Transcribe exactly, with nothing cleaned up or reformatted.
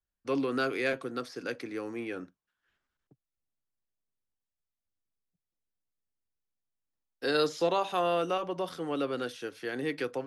ضلّه نا ياكل نفس الأكل يوميًا. آآ الصراحة لا باضخّم ولا بانشّف، يعني هيك